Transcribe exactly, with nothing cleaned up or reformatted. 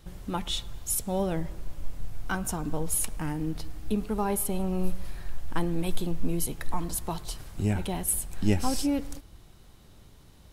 much smaller ensembles and improvising and making music on the spot, yeah. I guess. Yes. How do you